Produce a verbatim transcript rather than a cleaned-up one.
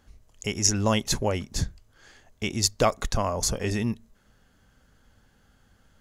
It is lightweight. It is ductile, so it is in